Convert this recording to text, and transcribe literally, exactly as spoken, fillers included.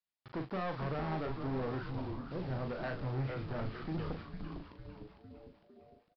Totaal verraden door, ze hadden eigenlijk nog niet zo'n Duits vliegen.